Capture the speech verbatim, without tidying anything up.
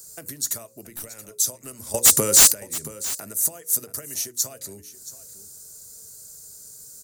Champions Cup will be crowned at Tottenham Hotspur Stadium, and the fight for the Premiership title